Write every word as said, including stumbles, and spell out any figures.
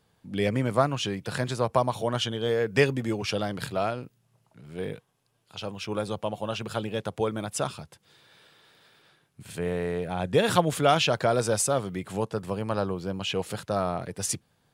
לימים הבנו שייתכן שזו הפעם האחרונה שנראה דרבי בירושלים בכלל, וחשבנו שאולי זו הפעם האחרונה שבכלל נראה את הפועל מנצחת. והדרך המופלאה שהקהל הזה עשה, ובעקבות הדברים הללו, זה מה שהופך את הסיפור,